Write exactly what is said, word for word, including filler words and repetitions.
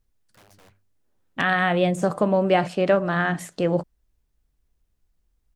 Ah, bien, sos como un viajero más que busca.